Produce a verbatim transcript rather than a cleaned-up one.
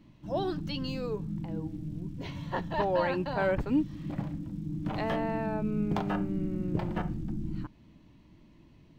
Haunting you! Oh, boring person. Um,